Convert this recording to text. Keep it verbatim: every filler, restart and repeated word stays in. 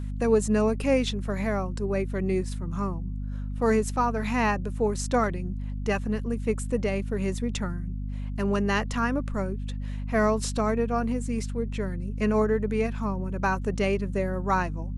There was no occasion for Harold to wait for news from home, for his father had, before starting, definitely fixed the day for his return, and when that time approached, Harold started on his eastward journey in order to be at home at about the date of their arrival.